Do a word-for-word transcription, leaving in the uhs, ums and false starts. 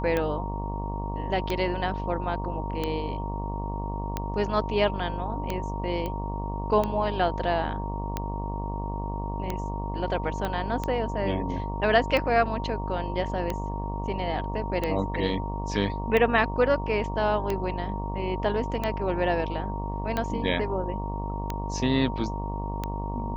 pero la quiere de una forma como que, pues no tierna, ¿no? Este, como la otra, es la otra persona, no sé, o sea, Ya, ya. la verdad es que juega mucho con, ya sabes, cine de arte, pero Ok, este, sí, pero me acuerdo que estaba muy buena. Eh, tal vez tenga que volver a verla. Bueno, sí, ya. debo de. Sí, pues